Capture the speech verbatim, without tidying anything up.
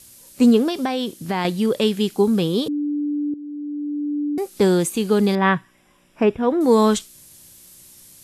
Thì những máy bay và u a vê của Mỹ từ Sigonella, hệ thống mua